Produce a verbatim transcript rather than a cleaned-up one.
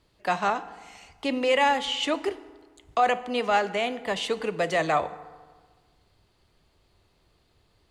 کہا کہ میرا شکر اور اپنے والدین کا شکر بجا لاؤ۔